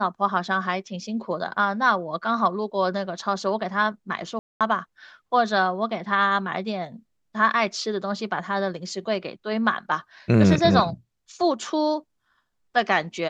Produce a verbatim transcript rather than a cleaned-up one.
老婆好像还挺辛苦的啊，那我刚好路过那个超市，我给她买束花吧，或者我给她买点她爱吃的东西，把她的零食柜给堆满吧，就是这种嗯嗯付出的感觉，